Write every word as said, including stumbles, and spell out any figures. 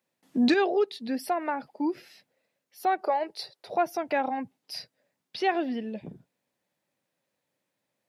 deux route de Saint-Marcouf, cinquante, trois cent quarante Pierreville